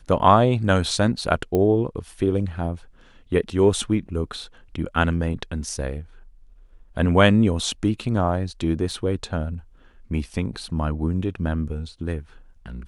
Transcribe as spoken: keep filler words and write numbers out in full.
Though I no sense at all of feeling have, yet your sweet looks do animate and save. And when your speaking eyes do this way turn, methinks my wounded members live and